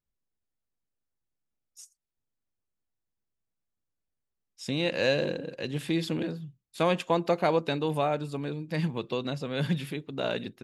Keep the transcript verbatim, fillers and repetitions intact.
Sim, é, é difícil mesmo. Somente quando tu acaba tendo vários ao mesmo tempo. Eu tô nessa mesma dificuldade.